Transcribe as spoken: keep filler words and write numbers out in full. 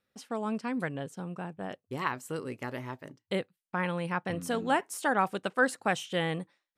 for a long time, Brenda. So I'm glad that. Yeah, absolutely. Glad it happened. It finally happened. Mm-hmm. So let's start off with the first question.